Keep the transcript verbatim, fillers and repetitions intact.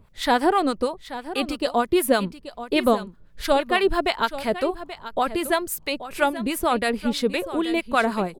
সাধারণত এটিকে অটিজম এবং সরকারীভাবে আখ্যাত অটিজম স্পেকট্রাম ডিসঅর্ডার হিসেবে উল্লেখ করা হয়।